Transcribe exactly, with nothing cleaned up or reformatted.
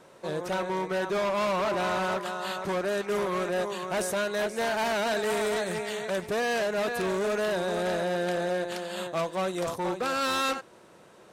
تموم دعالم پر نور حسن ابن علی امپراتوره آقای خوبم